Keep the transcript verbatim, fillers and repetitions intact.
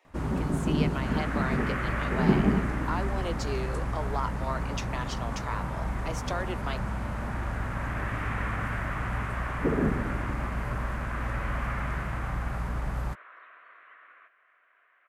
You can see in my head where I'm getting in my way. I want to do a lot more international travel. I started my